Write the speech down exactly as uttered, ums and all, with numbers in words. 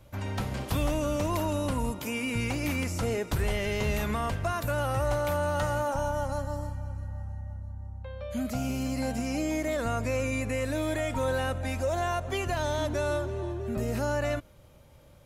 से प्रेम पागा धीरे धीरे लगई देलु रे गोलापी गोलापी दाग देहरे